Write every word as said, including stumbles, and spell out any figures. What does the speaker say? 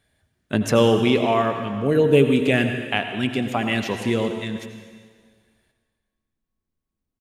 until we are Memorial Day weekend at Lincoln Financial Field in